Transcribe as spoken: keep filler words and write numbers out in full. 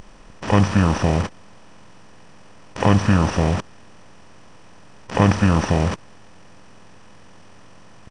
unfearful, unfearful, unfearful.